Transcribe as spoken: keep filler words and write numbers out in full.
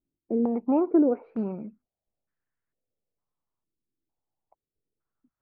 الاتنين كانوا وحشين.